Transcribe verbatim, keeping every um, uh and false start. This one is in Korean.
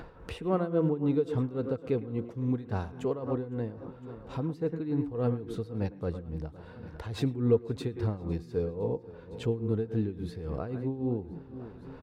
피곤하면 못 이겨 잠들었다 깨보니 국물이 다 쫄아버렸네요. 밤새 끓인 보람이 없어서 맥 빠집니다. 다시 물 넣고 재탕하고 있어요. 좋은 노래 들려주세요. 아이고,